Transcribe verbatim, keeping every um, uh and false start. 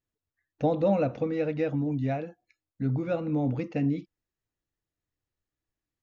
Pendant la Première Guerre mondiale, le gouvernement britannique